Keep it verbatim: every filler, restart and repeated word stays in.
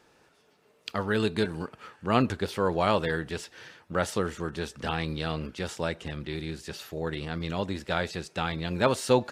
a really good run, because for a while there, just wrestlers were just dying young, just like him, dude. He was just forty. I mean, all these guys just dying young. That was so